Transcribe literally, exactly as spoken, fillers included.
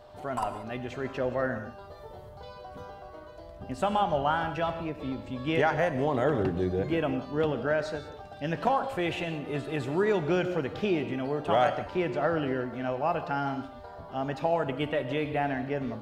in front of you, and they just reach over and and some of them will line jump you if you if you get. Yeah, I had one earlier do that. Get them real aggressive. And the carp fishing is is real good for the kids. You know, we were talking right. about the kids earlier. You know, a lot of times um, it's hard to get that jig down there and get them